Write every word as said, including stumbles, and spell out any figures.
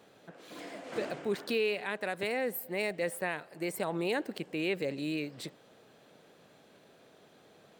Porque através, né, dessa, desse aumento que teve ali de